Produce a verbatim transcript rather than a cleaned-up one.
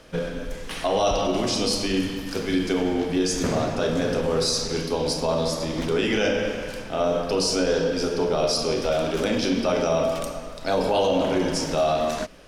Alat budućnosti, kad vidite u vijestima taj metaverse, virtualne stvarnosti, video igre, a, to sve iza toga stoji taj Unreal Engine, tako da, evo, hvala vam na prilici da